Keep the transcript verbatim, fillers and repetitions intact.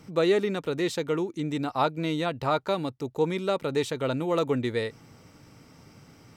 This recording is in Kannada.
ಬಯಲಿನ ಪ್ರದೇಶಗಳು ಇಂದಿನ ಆಗ್ನೇಯ ಢಾಕಾ ಮತ್ತು ಕೊಮಿಲ್ಲಾ ಪ್ರದೇಶಗಳನ್ನು ಒಳಗೊಂಡಿವೆ.